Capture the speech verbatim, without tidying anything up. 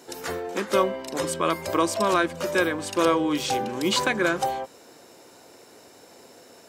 Então, vamos para a próxima live que teremos para hoje no Instagram.